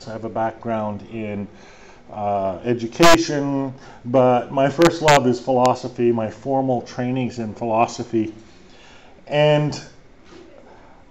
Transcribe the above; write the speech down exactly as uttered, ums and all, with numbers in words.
I have a background in uh, education, but my first love is philosophy. My formal training's in philosophy. And